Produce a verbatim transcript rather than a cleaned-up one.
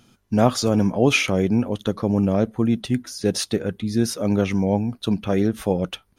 Nach seinem Ausscheiden aus der Kommunalpolitik setzte er dieses Engagement zum Teil fort.